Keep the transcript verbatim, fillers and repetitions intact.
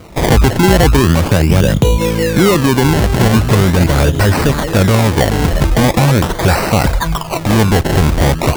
och flera bruna säljare. Vi erbjuder mätaren på den här per sexta dagen och allt klassar. Robot punkt com.